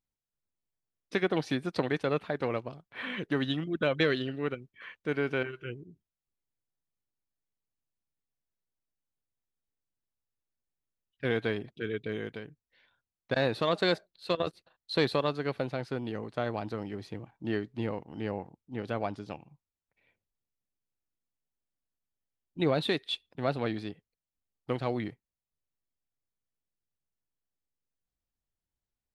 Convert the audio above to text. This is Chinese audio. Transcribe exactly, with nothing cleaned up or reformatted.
这个东西这种类真的太多了吧？有荧幕的，没有荧幕的。对对对对对。对对对对对对对对。对，说到这个，说到，所以说到这个份上，是你有在玩这种游戏吗？你有你有你有你有在玩这种？你玩 Switch，你玩什么游戏？龙槽物语。